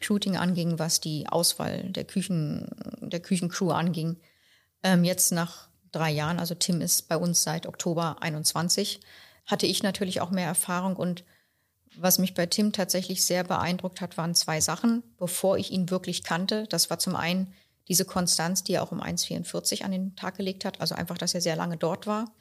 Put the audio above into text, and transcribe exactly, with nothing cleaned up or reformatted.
Shooting anging, was die Auswahl der Küchen, der Küchencrew anging. Ähm, jetzt nach drei Jahren, also Tim ist bei uns seit Oktober einundzwanzig, hatte ich natürlich auch mehr Erfahrung. Und was mich bei Tim tatsächlich sehr beeindruckt hat, waren zwei Sachen, bevor ich ihn wirklich kannte. Das war zum einen diese Konstanz, die er auch um eins Komma vierundvierzig an den Tag gelegt hat, also einfach, dass er sehr lange dort war.